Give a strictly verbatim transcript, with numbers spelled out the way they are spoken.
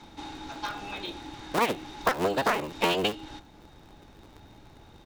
ตั้งมาดิไม่มึงก็ตั้งเองดิ